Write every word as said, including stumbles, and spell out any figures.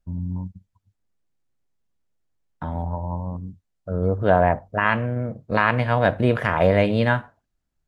อ๋ออ๋อเออเผื่อแบบร้านร้านนี่เขาแบบรีบขายอะไรอย่างนี้เนาะ